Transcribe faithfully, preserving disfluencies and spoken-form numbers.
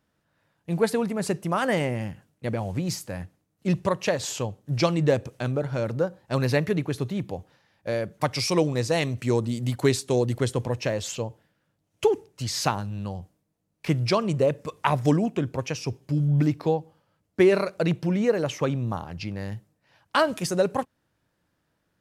In queste ultime settimane ne abbiamo viste. Il processo Johnny Depp-Amber Heard è un esempio di questo tipo. Eh, faccio solo un esempio di, di, questo, di questo processo. Tutti sanno che Johnny Depp ha voluto il processo pubblico per ripulire la sua immagine, anche se dal processo